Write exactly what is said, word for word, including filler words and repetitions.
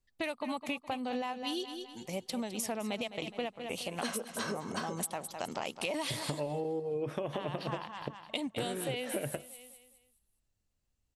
Pero como que cuando la vi, de hecho me vi solo media película porque dije, no, esto no, no me está gustando, ahí queda. Oh. Ajá. Entonces,